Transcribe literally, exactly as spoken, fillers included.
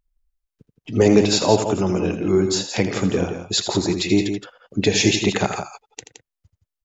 Die Menge des aufgenommenen Öls hängt von der Viskosität und der Schichtdicke ab.